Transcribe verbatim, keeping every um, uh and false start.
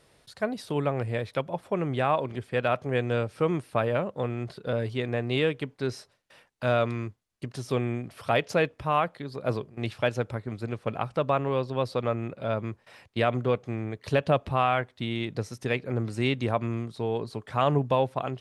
Ist gar nicht so lange her. Ich glaube auch vor einem Jahr ungefähr, da hatten wir eine Firmenfeier und äh, hier in der Nähe gibt es, ähm, gibt es so einen Freizeitpark, so- also nicht Freizeitpark im Sinne von Achterbahn oder sowas, sondern ähm, die haben dort einen Kletterpark, die, das ist direkt an einem See, die haben so, so Kanubau